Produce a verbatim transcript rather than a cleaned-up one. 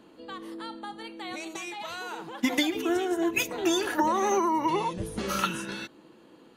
Ah, babalik tayo. Hindi pa! Hindi pa! Hindi pa!